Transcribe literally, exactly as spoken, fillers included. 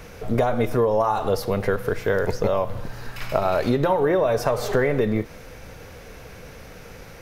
got me through a lot this winter for sure. So uh, you don't realize how stranded you